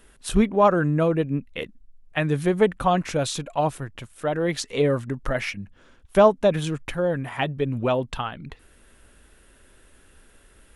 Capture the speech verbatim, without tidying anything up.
Sweetwater noted it, and the vivid contrast it offered to Frederick's air of depression, felt that his return had been well-timed.